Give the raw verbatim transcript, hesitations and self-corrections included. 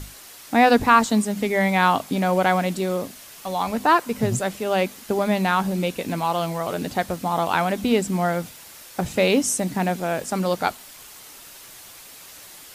my other passions and figuring out, you know, what I want to do along with that, because mm-hmm. I feel like the women now who make it in the modeling world and the type of model I want to be is more of a face and kind of a someone to look up